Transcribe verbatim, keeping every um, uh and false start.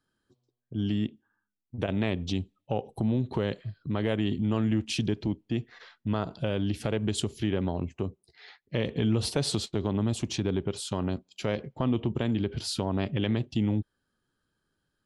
li danneggi, o comunque magari non li uccide tutti, ma eh, li farebbe soffrire molto. E, e lo stesso secondo me succede alle persone, cioè quando tu prendi le persone e le metti in un